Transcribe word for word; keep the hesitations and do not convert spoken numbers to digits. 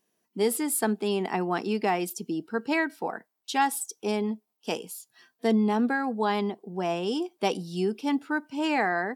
This is something I want you guys to be prepared for, just in case. The number one way that you can prepare